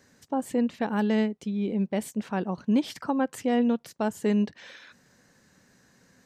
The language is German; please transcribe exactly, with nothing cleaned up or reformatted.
nutzbar sind für alle, die im besten Fall auch nicht kommerziell nutzbar sind.